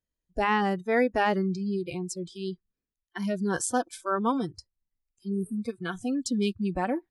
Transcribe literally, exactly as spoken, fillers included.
Bad, very bad indeed, answered he. I have not slept for a moment. Can you think of nothing to make me better?